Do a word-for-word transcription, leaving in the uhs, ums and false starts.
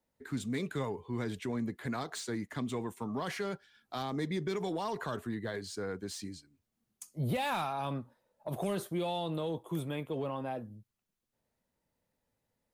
Kuzmenko, who has joined the Canucks. Uh, he comes over from Russia. Uh, maybe a bit of a wild card for you guys uh, this season. Yeah. Um, of course, we all know Kuzmenko went on that